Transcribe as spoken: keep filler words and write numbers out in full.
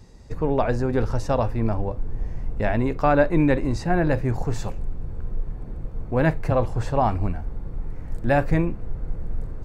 يذكر الله عز وجل خسر فيما هو، يعني قال إن الإنسان لفي خسر ونكر الخسران هنا، لكن